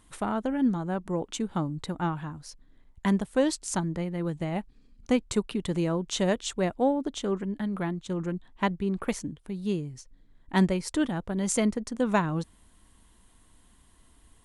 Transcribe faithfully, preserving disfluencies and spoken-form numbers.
Father and Mother brought you home to our house, and the first Sunday they were there, they took you to the old church where all the children and grandchildren had been christened for years, and they stood up and assented to the vows